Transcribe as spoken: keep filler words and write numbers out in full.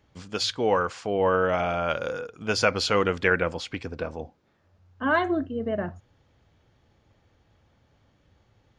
the score for uh, this episode of Daredevil Speak of the Devil? I will give it a